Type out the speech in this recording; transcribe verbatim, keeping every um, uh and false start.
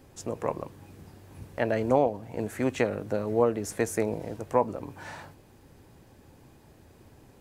it's no problem. And I know in future the world is facing the problem.